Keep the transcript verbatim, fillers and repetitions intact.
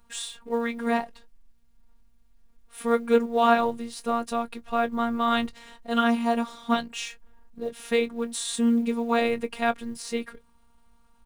or regret. For a good while these thoughts occupied my mind, and I had a hunch that fate would soon give away the captain's secret.